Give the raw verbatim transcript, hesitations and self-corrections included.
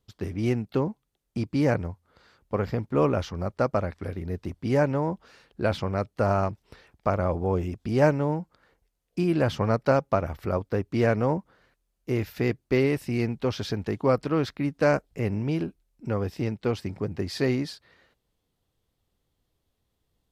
de viento y piano. Por ejemplo, la sonata para clarinete y piano, la sonata para oboe y piano y la sonata para flauta y piano F P ciento sesenta y cuatro, escrita en mil novecientos cincuenta y seis